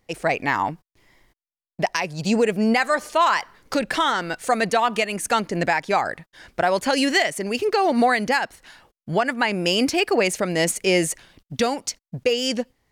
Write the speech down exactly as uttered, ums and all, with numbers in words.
right now that I, you would have never thought could come from a dog getting skunked in the backyard. But I will tell you this, and we can go more in depth. One of my main takeaways from this is don't bathe